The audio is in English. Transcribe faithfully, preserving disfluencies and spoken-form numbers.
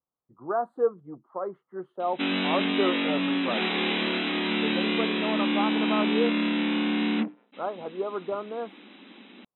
Aggressive, you priced yourself under everybody. Does anybody know what I'm talking about here? Right? Have you ever done this?